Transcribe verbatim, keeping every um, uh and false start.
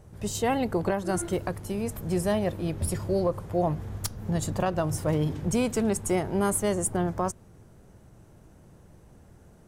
Пещальников – гражданский активист, дизайнер и психолог по, значит, родам своей деятельности. На связи с нами по